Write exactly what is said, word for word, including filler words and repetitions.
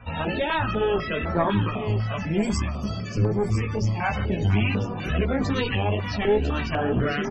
A whole gumbo of music. So we would take this African beat and eventually add it to my entire brand.